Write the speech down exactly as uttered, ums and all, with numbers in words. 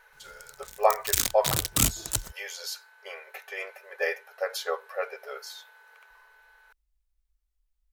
The flanked octopus uses ink to intimidate potential predators.